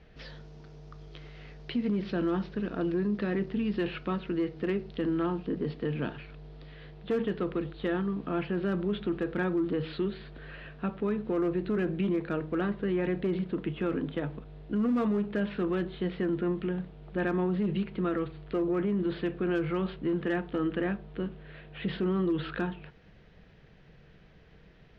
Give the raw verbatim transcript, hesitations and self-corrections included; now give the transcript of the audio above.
Pivnița noastră adâncă are treizeci și patru de trepte înalte de stejar. George Topârceanu a așezat bustul pe pragul de sus, apoi, cu o lovitură bine calculată, i-a repezit un picior în ceapă. Nu m-am uitat să văd ce se întâmplă, dar am auzit victima rostogolindu-se până jos, din treaptă în treaptă și sunând uscat.